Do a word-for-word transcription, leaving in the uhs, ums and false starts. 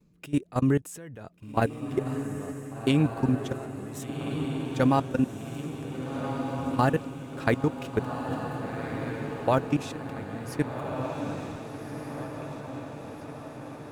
ꯀꯤ ꯑꯃ꯭ꯔꯤꯠꯁꯔꯗ ꯃꯥꯂꯦꯝꯒꯤ ꯑꯍꯥꯟꯕ ꯏꯪ ꯀꯨꯝꯖꯥ ꯂꯤꯁꯤꯡ ꯆꯃꯥꯄꯟ ꯚꯥꯔꯠ ꯈꯥꯏꯗꯣꯛꯈꯤꯕꯗ ꯄꯥꯔꯇꯤꯁꯟ